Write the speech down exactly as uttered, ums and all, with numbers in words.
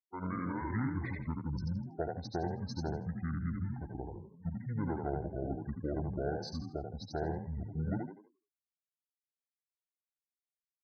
ये तंजीम पाकिस्तान की सलामती के लिए भी खतरा है। तुर्की में नाकाम बगावत के फौरन बाद से पाकिस्तान की हुकूमत